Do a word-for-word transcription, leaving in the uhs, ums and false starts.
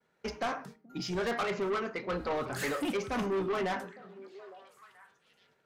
esta, y si no te parece buena te cuento otra, pero esta es muy buena.